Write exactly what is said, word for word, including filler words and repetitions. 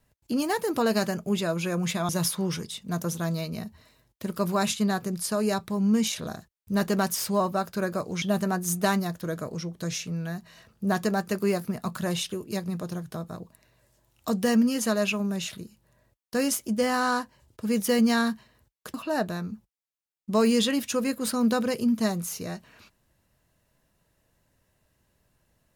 I nie na tym polega ten udział, że ja musiałam zasłużyć na to zranienie, tylko właśnie na tym, co ja pomyślę na temat słowa, którego użył, na temat zdania, którego użył ktoś inny, na temat tego, jak mnie określił, jak mnie potraktował. Ode mnie zależą myśli. To jest idea powiedzenia chlebem. Bo jeżeli w człowieku są dobre intencje,